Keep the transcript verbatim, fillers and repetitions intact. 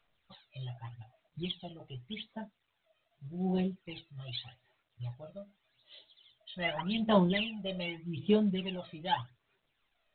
en la carga. Y esto es lo que dicta Google Test My Site, ¿de acuerdo? Es una herramienta online de medición de velocidad.